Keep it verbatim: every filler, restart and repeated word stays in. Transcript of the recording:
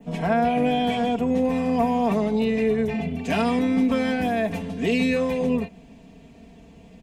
I had one you down by the old